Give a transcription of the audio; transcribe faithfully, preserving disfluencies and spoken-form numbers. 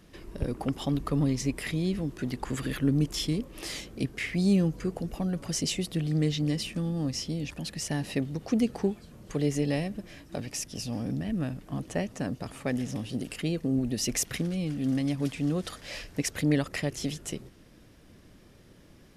Euh, comprendre comment ils écrivent, on peut découvrir le métier et puis on peut comprendre le processus de l'imagination aussi. Je pense que ça a fait beaucoup d'écho pour les élèves avec ce qu'ils ont eux-mêmes en tête, parfois des envies d'écrire ou de s'exprimer d'une manière ou d'une autre, d'exprimer leur créativité.